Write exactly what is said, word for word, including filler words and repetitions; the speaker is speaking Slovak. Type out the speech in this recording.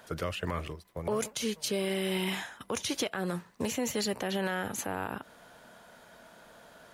za ďalšie manželstvo. Ne? Určite, určite áno. Myslím si, že tá žena sa